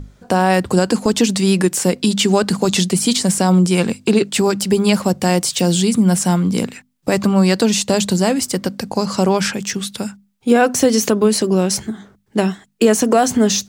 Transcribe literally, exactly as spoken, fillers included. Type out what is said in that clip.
куда ты хочешь двигаться и чего ты хочешь достичь на самом деле, или чего тебе не хватает сейчас в жизни на самом деле. Поэтому я тоже считаю, что зависть — это такое хорошее чувство. Я, кстати, с тобой согласна. Да. Я согласна, что